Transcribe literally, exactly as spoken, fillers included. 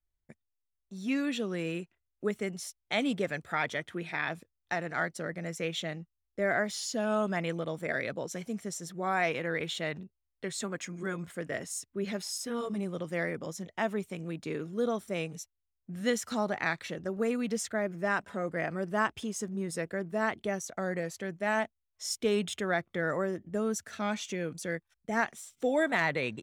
Usually within s- any given project we have at an arts organization, there are so many little variables. I think this is why iteration, there's so much room for this. We have so many little variables in everything we do, little things. This call to action, the way we describe that program or that piece of music or that guest artist or that stage director or those costumes or that formatting